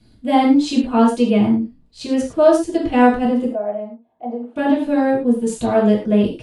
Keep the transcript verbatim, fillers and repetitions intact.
Then she paused again. She was close to the parapet of the garden, and in front of her was the starlit lake.